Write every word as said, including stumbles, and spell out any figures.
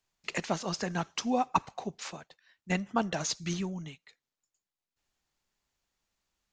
etwas aus der Natur abkupfert, nennt man das Bionik.